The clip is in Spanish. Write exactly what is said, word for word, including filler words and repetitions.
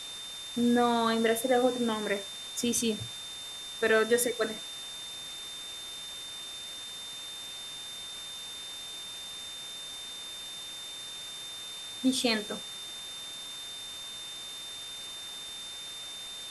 No, en Brasil es otro nombre. Sí, sí, pero yo sé cuál es. Vicento.